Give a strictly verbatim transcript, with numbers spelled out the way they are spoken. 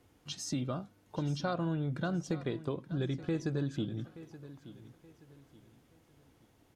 successiva cominciarono il gran segreto le riprese del film.